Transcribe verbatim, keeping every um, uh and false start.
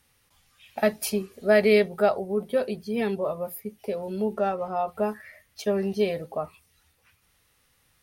Ati “Harebwa uburyo igihembo abafite ubumuga bahabwa cyongerwa.